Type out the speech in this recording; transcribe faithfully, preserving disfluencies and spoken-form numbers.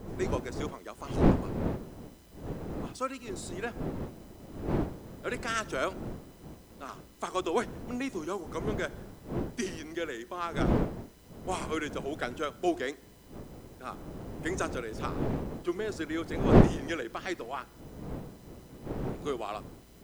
呢個嘅小朋友返學啦嘛。所以呢件事咧，有啲家長啊發覺到，喂，咁呢度有個咁樣嘅電嘅籬笆㗎，哇！佢哋就好緊張，報警啊！警察就嚟查，做咩事你要整個電嘅籬笆喺度啊？佢話啦，